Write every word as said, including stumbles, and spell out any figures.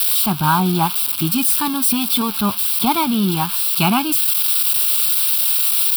た場合や、美術派の成長とギャラリーやギャラリスト